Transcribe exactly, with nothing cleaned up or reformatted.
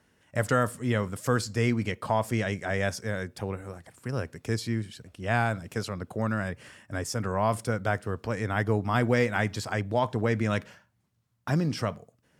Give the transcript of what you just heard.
After our, you know, the first day we get coffee, I, I asked, I told her, like, I'd really like to kiss you. She's like, yeah. And I kiss her on the corner, and I, and I send her off to back to her place, and I go my way. And I just, I walked away being like, I'm in trouble.